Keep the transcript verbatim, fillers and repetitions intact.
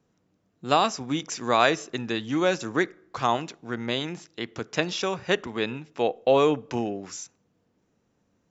Last week's rise in the U S rig count remains a potential headwind for oil bulls.